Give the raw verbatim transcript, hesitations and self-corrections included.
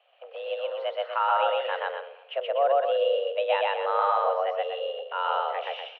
دیروز تاریخم که بردی به یغما و زدی آتش